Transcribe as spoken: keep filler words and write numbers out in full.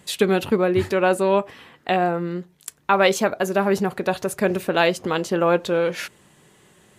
Stimme drüber liegt oder so. Ähm, aber ich habe, also da habe ich noch gedacht, das könnte vielleicht manche Leute